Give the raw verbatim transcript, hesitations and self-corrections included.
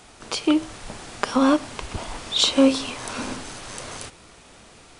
to go up and show you